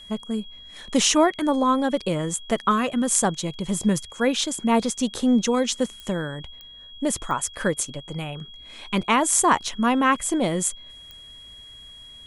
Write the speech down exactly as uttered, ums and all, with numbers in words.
The short and the long of it is that I am a subject of His Most Gracious Majesty King George the Third. Miss Pross curtsied at the name. And as such, my maxim is,